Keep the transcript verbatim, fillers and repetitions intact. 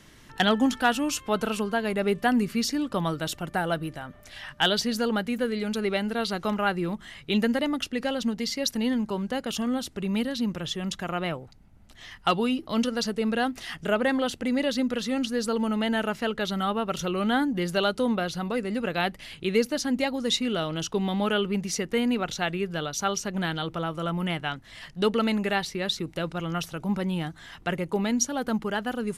En alguns casos pot resultar gairebé tan difícil com el despertar a la vida. A les sis del matí de dilluns a divendres a Com Ràdio intentarem explicar les notícies tenint en compte que són les primeres impressions que rebeu. Avui, onze de setembre, rebrem les primeres impressions des del monument a Rafael Casanova a Barcelona, des de la tomba a Sant Boi de Llobregat i des de Santiago de Xile, on es commemora el vint-i-setè aniversari de la Sal Sagnant al Palau de la Moneda. Doblement gràcies, si opteu per la nostra companyia, perquè comença la temporada radiofònica